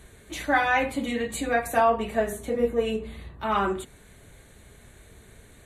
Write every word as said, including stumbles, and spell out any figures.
Try to do the two X L because typically um,